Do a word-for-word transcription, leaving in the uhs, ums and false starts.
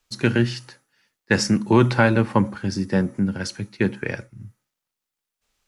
Verfassungsgericht, dessen Urteile vom Präsidenten respektiert werden.